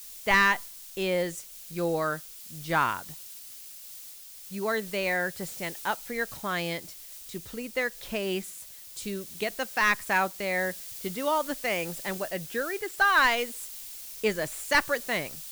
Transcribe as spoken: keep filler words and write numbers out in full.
That is your job. You are there to stand up for your client, to plead their case, to get the facts out there, to do all the things. And what a jury decides is a separate thing.